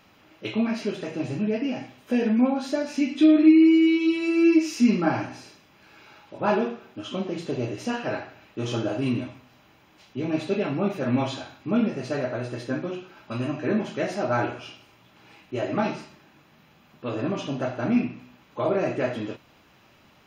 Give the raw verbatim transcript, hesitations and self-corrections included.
E con as ilustracións de Nuria Díaz, fermosas e chulísimas. O Valo nos conta a historia de Sáhara e o soldadiño. E é unha historia moi fermosa, moi necesaria para estes tempos onde non queremos que haxa valos. E ademais, poderemos contar tamén coa obra de teatro